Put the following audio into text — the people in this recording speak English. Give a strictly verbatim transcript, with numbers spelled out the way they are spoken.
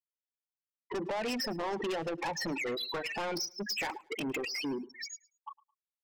The bodies of all the other passengers were found still strapped in their seats.